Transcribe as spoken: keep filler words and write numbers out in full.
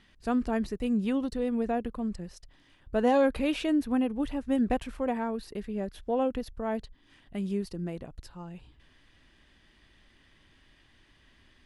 Sometimes the thing yielded to him without a contest, but there were occasions when it would have been better for the house if he had swallowed his pride and used a made-up tie.